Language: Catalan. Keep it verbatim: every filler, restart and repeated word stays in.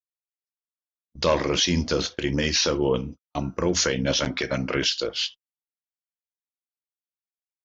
Dels recintes primer i segon amb prou feines en queden restes.